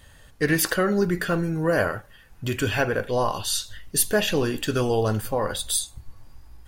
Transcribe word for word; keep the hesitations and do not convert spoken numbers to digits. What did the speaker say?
It is currently becoming rare due to habitat loss, especially to the lowland forests.